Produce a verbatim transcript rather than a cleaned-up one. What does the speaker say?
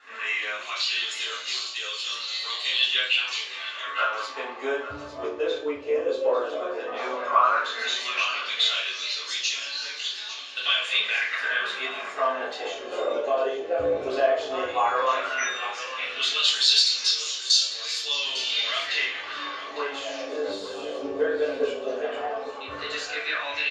Uh, it's been good with this weekend as far as with the new products and solutions. Excited with the regen and the biofeedback that I was getting from the tissue from the body was actually water-like. It was less resistant to more flow, more uptake, which is very beneficial to the patient. They just give you all the